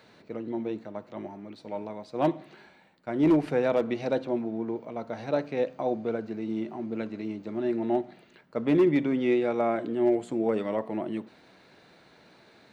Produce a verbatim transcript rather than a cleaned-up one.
kiro ɲuman bɛ kala kira Muhammadu sallallahu alaihi wasallam ka ɲini u fɛ ya rabbi hɛrɛ caman b'u bolo ala ka hɛrɛ kɛ aw bɛɛ lajɛlen ye anw bɛɛ lajɛlen ye jamana in kɔnɔ ka bɛn ni bi don ye yala ɲɛmɔgɔ sun wɔ yamara kɔnɔ